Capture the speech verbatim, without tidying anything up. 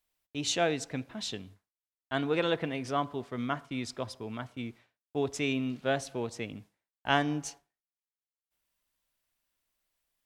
he shows compassion. And we're going to look at an example from Matthew's Gospel, Matthew fourteen, verse fourteen. And